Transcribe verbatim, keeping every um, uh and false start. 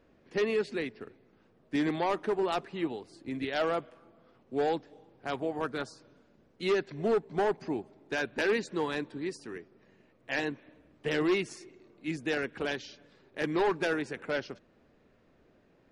Ten years later, the remarkable upheavals in the Arab world have offered us yet more, more proof that there is no end to history, and there is, is there a clash, and nor there is a crash of